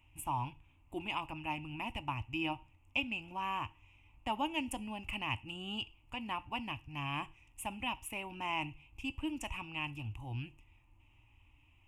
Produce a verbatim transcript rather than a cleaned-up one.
สองกูไม่เอากำไรมึงแม้แต่บาทเดียวไอ้เม้งว่าแต่ว่าเงินจำนวนขนาดนี้ก็นับว่าหนักหนาสำหรับเซลแมนที่เพิ่งจะทำงานอย่างผม